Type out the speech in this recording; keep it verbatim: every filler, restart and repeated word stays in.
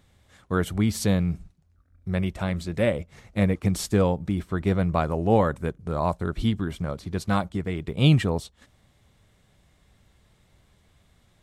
Whereas we sin many times a day, and it can still be forgiven by the Lord, that the author of Hebrews notes. He does not give aid to angels,